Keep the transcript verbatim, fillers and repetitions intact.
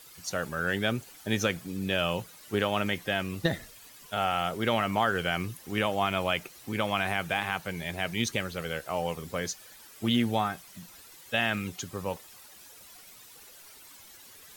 and start murdering them. And he's like, no, we don't want to make them. uh, we don't want to martyr them. We don't want to like. We don't want to have that happen and have news cameras over there all over the place. We want them to provoke